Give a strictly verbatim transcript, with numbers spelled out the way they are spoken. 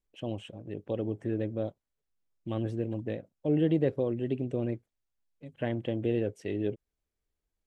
সমস্যা, যে পরবর্তীতে দেখবা মানুষদের মধ্যে অলরেডি দেখো অলরেডি কিন্তু অনেক ক্রাইম টাইম বেড়ে যাচ্ছে এই যে